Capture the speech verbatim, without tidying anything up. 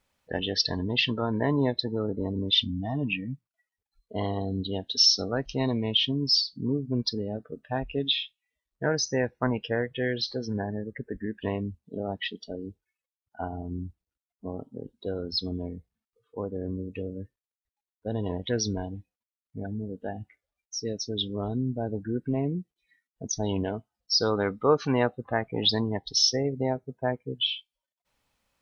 digest animation button. Then you have to go to the animation manager, and you have to select the animations, move them to the output package. Notice they have funny characters. Doesn't matter. Look at the group name. It'll actually tell you um, what it does when they're before they're moved over. But anyway, it doesn't matter. Here, I'll move it back. See how it says run by the group name? That's how you know. So they're both in the output package. Then you have to save the output package.